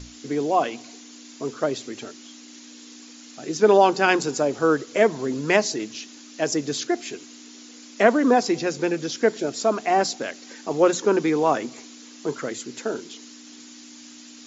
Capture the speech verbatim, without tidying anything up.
to be like when Christ returns. Uh, it's been a long time since I've heard every message as a description. Every message has been a description of some aspect of what it's going to be like when Christ returns.